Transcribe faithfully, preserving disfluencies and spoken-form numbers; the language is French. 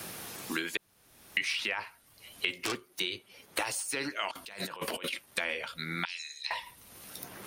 Le fuchsia est doté d'un seul organe reproducteur mâle.